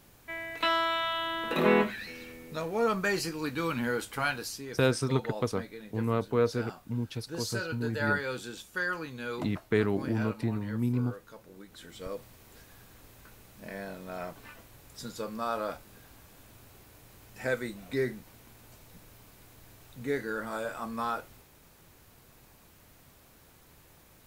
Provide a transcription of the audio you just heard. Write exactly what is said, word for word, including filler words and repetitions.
Now what I'm basically doing here is trying to see if o sea, eso es lo que pasa. Uno puede hacer muchas cosas muy bien, y, pero uno tiene un mínimo. And uh, since I'm not a heavy gig gigger, I, I'm not